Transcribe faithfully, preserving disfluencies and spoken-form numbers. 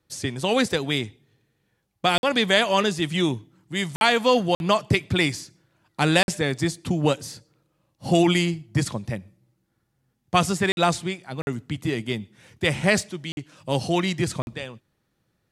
sin. It's always that way. But I'm going to be very honest with you. Revival will not take place unless there's these two words. Holy discontent. Pastor said it last week. I'm going to repeat it again. There has to be a holy discontent.